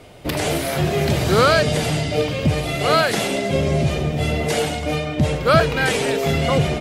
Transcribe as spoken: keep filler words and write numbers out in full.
Good. Good. Good, Magnus. Go.